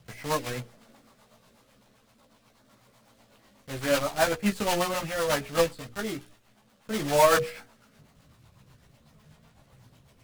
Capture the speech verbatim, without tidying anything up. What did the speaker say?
shortly. Is we have a, I have a piece of aluminum here where I drilled some pretty, pretty large